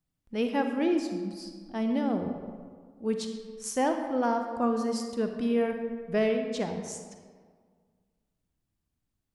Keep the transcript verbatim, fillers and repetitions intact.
They have reasons, I know, which self-love causes to appear very just.